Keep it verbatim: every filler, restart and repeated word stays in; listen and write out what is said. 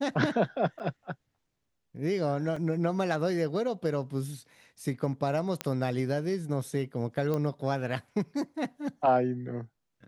Digo, no, no, no me la doy de güero, pero pues si comparamos tonalidades, no sé, como que algo no cuadra. Ay, no.